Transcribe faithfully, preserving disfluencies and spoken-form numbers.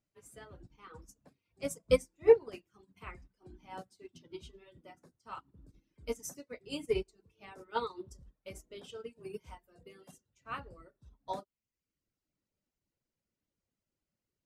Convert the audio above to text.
seven pounds. It's extremely compact compared to traditional desktop. It's super easy to carry around, especially when you have a business traveler or